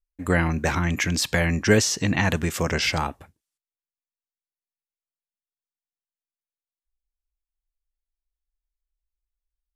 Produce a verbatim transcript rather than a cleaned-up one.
background behind transparent dress in Adobe Photoshop.